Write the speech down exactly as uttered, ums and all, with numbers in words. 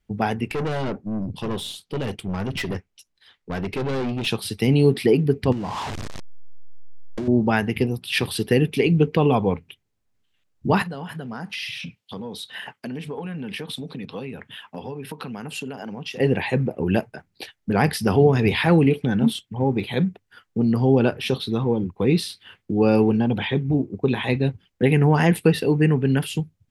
وبعد كده م خلاص طلعت وما عادتش جات، وبعد كده ييجي شخص تاني وتلاقيك بتطلّع. وبعد كده ت شخص تالت تلاقيك بتطلّع برضه. واحدة، واحدة ما عادش خلاص. أنا مش باقول إن الشخص ممكن يتغيّر أو هو بيفكّر مع نَفْسه لأ أنا ما عُدتش قادر أحب أو لأ، بالعكس ده هو بيحاول يقنع نَفْسه إن هو بيحب وإن هو لأ الشخص ده هو الكويس و وإن أنا باحبه وكل حاجة، ولكن هو عارف كويس أوي بينه وبين نَفْسه